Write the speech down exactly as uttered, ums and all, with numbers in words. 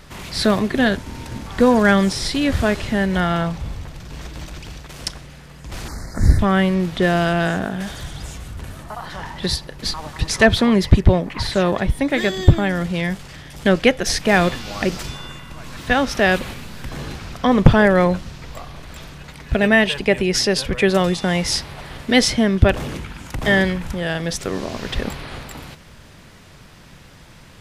So I'm gonna go around, see if I can uh, find uh, just stab some of these people. So I think I got the pyro here. No, get the scout. I fell stab on the pyro, but I managed to get the assist, which is always nice. Miss him, but and yeah, I missed the revolver too.